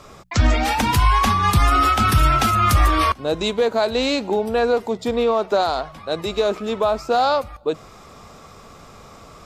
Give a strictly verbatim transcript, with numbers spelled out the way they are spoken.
नदी पे खाली घूमने से कुछ नहीं होता, नदी के असली बादशाह